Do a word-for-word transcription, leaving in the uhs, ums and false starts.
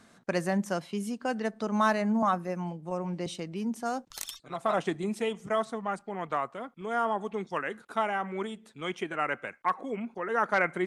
prezență fizică, drept urmare nu avem vorum de ședință. În afara ședinței, vreau să vă mai spun o dată, noi am avut un coleg care a murit, noi cei de la Reper. Acum, colega care ar trebui